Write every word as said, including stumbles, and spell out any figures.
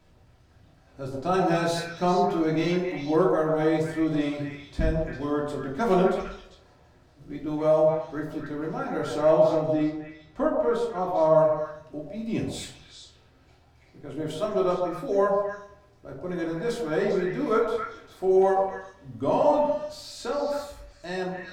As the time has come to again work our way through the ten words of the covenant, we do well briefly to remind ourselves of the purpose of our obedience. Because we've summed it up before by putting it in this way: we do it for God, self, and